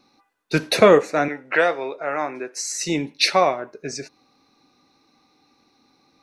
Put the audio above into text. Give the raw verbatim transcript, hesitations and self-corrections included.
The turf and gravel around it seemed charred as if